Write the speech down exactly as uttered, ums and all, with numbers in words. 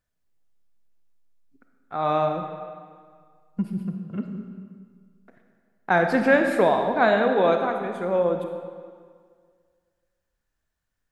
呃，哎，这真爽！我感觉我大学时候就